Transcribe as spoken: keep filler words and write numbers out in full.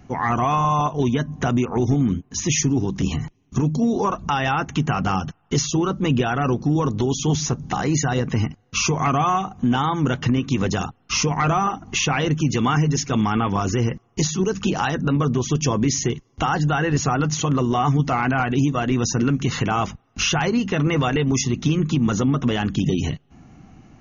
शुअराउ यत्तबिउहुम से शुरू होती हैं। रुकू और आयात की तादाद इस सूरत में ग्यारह रुकू और दो सौ सत्ताईस आयतें हैं। शुअरा नाम रखने की वजह, शुअरा शायर की जमा है जिसका माना वाज़ेह है। इस सूरत की आयत नंबर दो सौ चौबीस से ताजदार रिसालत सल्लल्लाहु तआला अलैहि वसल्लम के खिलाफ शायरी करने वाले मुशरिकीन की मजम्मत बयान की गई है।